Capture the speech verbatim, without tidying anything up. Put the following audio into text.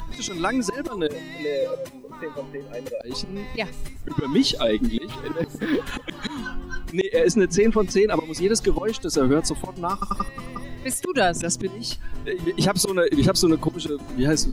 Ich möchte schon lange selber eine, eine zehn von zehn einreichen. Ja. Über mich eigentlich. Nee, er ist eine zehn von zehn, aber muss jedes Geräusch, das er hört, sofort nach. Bist du das? Das bin ich. Ich habe so eine, ich habe so eine komische, wie heißt